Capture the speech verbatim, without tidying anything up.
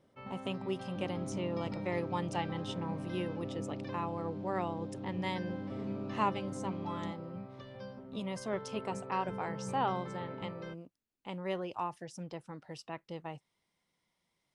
I think we can get into like a very one-dimensional view, which is like our world, and then having someone, you know, sort of take us out of ourselves and and and really offer some different perspective. I